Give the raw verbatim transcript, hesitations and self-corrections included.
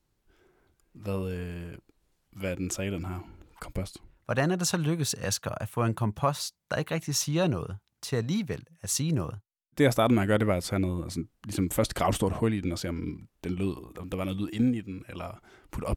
Hvad, øh, hvad den sagde, den her kompost? Hvordan er det så lykkes, Asger, at få en kompost, der ikke rigtig siger noget, til alligevel at sige noget? Det, jeg startede med at gøre, det var at tage noget, altså, ligesom først grave et stort hul i den, og se, om den lød, om der var noget lyd inde i den, eller putte op